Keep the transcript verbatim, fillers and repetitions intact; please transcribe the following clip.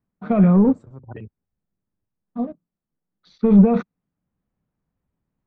دخل اهو. الصيف دخل.